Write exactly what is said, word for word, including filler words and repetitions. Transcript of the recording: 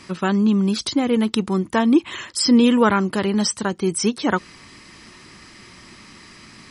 van'ny ministry ny Harena Kibonitany sy ny loharanokarena stratégique